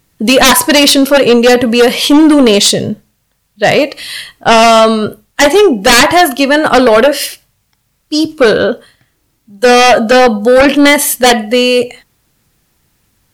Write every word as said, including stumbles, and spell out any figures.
the aspiration for India to be a Hindu nation, right? Um, I think that has given a lot of people the the boldness that they